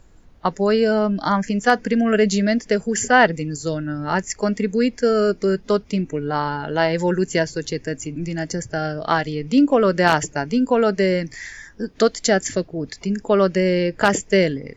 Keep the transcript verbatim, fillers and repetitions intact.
Apoi a înființat primul regiment de husari din zonă. Ați contribuit tot timpul la, la evoluția societății din această arie. Dincolo de asta, dincolo de tot ce ați făcut, dincolo de castele,